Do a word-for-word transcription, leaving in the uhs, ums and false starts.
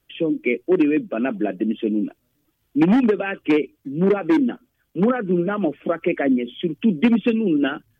kɛ o de bɛ bana bila denmisɛnninw na ninnu bɛɛ b'a kɛ mura bɛ na mura dun n'a ma furakɛ ka ɲɛ surtout denmisɛnninw na